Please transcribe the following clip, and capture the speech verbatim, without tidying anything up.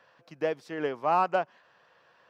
que deve ser levada.